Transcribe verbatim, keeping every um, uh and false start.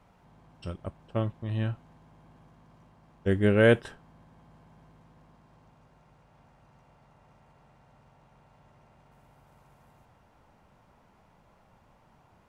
Schnell abtanken hier. Der Gerät.